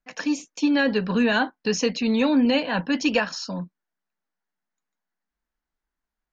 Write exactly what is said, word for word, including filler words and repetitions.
L'actrice Tina de Bruin, de cette union naît un petit garçon.